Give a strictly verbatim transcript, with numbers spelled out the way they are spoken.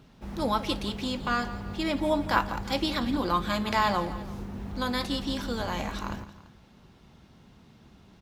หนูว่าผิดที่พี่ป้าพี่เป็นผู้กำกับอะถ้าพี่ทำให้หนูร้องไห้ไม่ได้แล้วแล้วหน้าที่พี่คืออะไรอะคะ